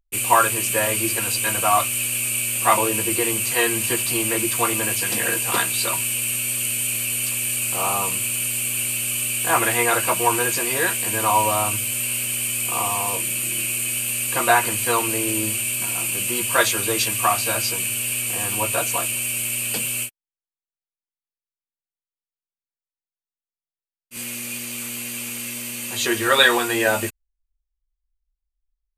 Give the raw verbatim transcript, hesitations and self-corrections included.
part of his day. He's going to spend about, probably in the beginning, ten, fifteen, maybe twenty minutes in here at a time. So, um, yeah, I'm going to hang out a couple more minutes in here, and then I'll, um, I'll come back and film the, uh, the depressurization process and, and what that's like. I showed you earlier when the uh,